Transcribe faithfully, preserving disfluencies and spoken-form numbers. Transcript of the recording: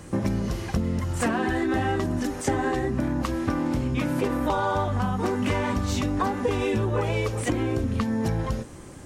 Time after time, if you fall, I will get you. I'll be waiting.